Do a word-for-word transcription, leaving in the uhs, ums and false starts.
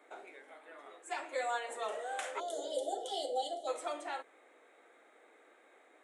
South Carolina as well. Oh, hey, look at it, light up. Folks' hometown.